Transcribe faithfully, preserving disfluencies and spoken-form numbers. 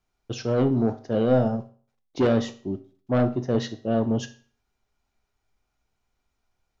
شوهر محترم جشن بود، ما هم که تشریف فرماش